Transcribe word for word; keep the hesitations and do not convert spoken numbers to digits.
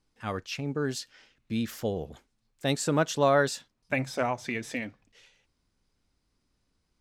our chambers be full. Thanks so much, Lars. Thanks, Al. See you soon.